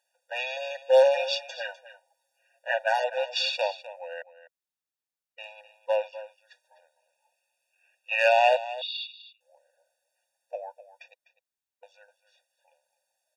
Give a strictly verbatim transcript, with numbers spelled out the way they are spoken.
Me was too, and out of somewhere, he wasn't true. Yeah, I swear, four deserts flew.